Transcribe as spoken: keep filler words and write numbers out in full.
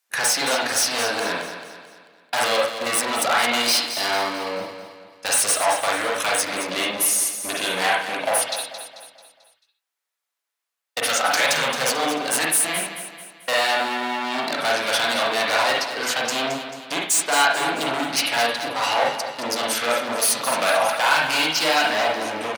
Kassierer und Kassiererinnen. Also wir sind uns einig, ähm, dass das auch bei höherpreisigen Lebensmittelmärkten oft etwas adrettere Personen sitzen, ähm, weil sie wahrscheinlich auch mehr Gehalt äh, verdienen. Gibt es da irgendeine Möglichkeit überhaupt in so einen Flirtmodus zu kommen? Weil auch da gilt ja, naja, wir sind